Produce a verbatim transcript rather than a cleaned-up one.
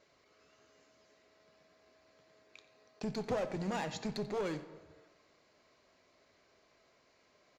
Ты тупой, понимаешь, ты тупой.